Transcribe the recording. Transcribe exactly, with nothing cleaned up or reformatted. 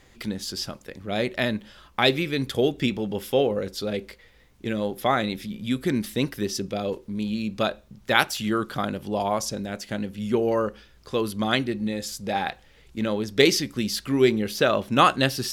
weakness or something, right? And I've even told people before, it's like, you know, fine, if you, you can think this about me, but that's your kind of loss, and that's kind of your closed-mindedness that, you know, is basically screwing yourself, not necessarily